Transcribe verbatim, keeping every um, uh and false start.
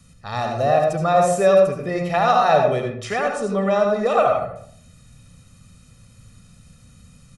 I laughed to myself to think how I would trounce him around the yard.